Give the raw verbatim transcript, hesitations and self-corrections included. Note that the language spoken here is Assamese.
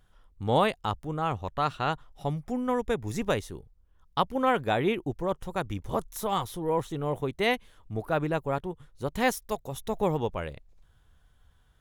মই আপোনাৰ হতাশা সম্পূৰ্ণৰূপে বুজি পাইছোঁ। আপোনাৰ গাড়ীৰ ওপৰত থকা বীভৎস আঁচোৰৰ চিনৰ সৈতে মোকাবিলা কৰাটো যথেষ্ট কষ্টকৰ হ'ব পাৰে।